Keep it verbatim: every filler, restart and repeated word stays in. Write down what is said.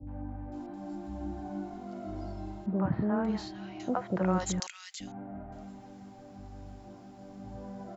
Бросаю авторадио.